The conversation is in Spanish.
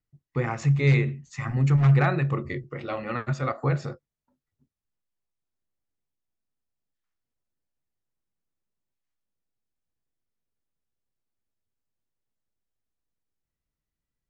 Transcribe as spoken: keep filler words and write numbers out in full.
pues hace que sean mucho más grandes porque pues la unión hace la fuerza.